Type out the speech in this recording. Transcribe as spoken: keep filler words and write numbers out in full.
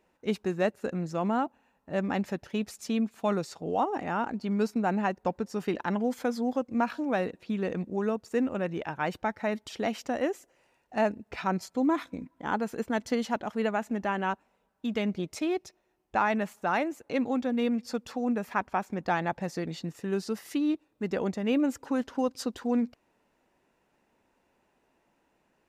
Ich besetze im Sommer ähm, ein Vertriebsteam volles Rohr. Ja? Die müssen dann halt doppelt so viel Anrufversuche machen, weil viele im Urlaub sind oder die Erreichbarkeit schlechter ist. Äh, kannst du machen. Ja? Das ist natürlich, hat auch wieder was mit deiner Identität deines Seins im Unternehmen zu tun. Das hat was mit deiner persönlichen Philosophie, mit der Unternehmenskultur zu tun.